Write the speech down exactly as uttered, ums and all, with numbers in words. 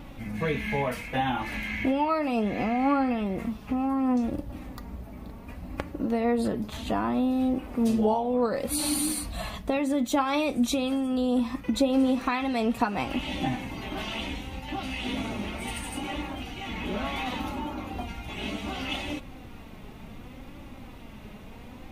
Three-fourths down. Warning, warning, warning. There's a giant walrus. There's a giant Jamie, Jamie Heineman coming.